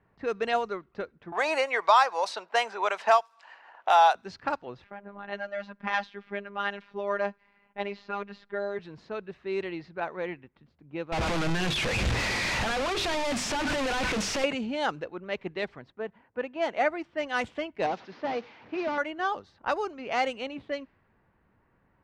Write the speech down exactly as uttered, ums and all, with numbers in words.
to have been able to, to, to read in your Bible some things that would have helped uh, this couple, this friend of mine. And then there's a pastor friend of mine in Florida, and he's so discouraged and so defeated, he's about ready to, to, to give up on the ministry. And I wish I had something that I could say to him that would make a difference. But, but again, everything I think of to say, he already knows. I wouldn't be adding anything